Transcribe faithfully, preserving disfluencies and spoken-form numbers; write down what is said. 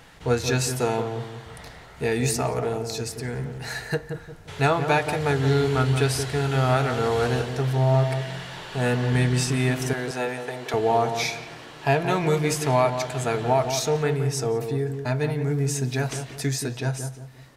was just, um, yeah, you saw what I was just doing. Now I'm back in my room. I'm just gonna, I don't know, edit the vlog and maybe see if there's anything to watch. I have no movies to watch because I've watched so many, so if you have any movies suggest to suggest,